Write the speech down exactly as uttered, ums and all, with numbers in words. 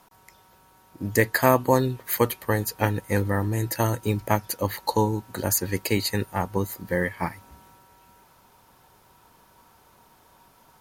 The carbon footprint and environmental impact of coal gasification are both very high.